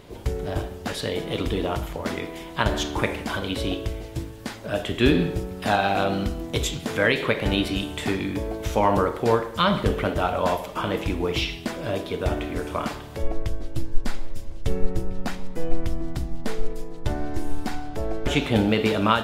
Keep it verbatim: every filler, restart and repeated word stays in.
uh, I say it'll do that for you, and it's quick and easy uh, to do. Um, it's very quick and easy to form a report, and you can print that off, and if you wish, uh, give that to your client. As you can maybe imagine,